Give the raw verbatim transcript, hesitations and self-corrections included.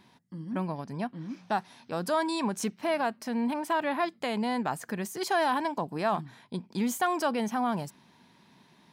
음. 그런 거거든요. 음. 그러니까 여전히 뭐 집회 같은 행사를 할 때는 마스크를 쓰셔야 하는 거고요. 음. 일상적인 상황에서